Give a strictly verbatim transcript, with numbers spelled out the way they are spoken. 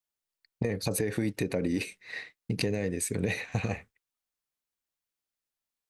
ね、風吹いてたりいけないですよね。はい。